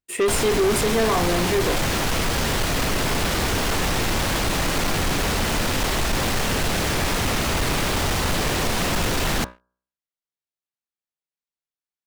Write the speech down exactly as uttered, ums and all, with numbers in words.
学习比如写写网文这种。